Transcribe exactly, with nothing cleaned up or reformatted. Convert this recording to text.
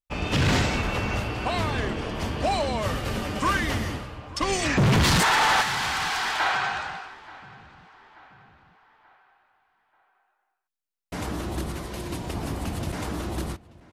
Five, four, three, two...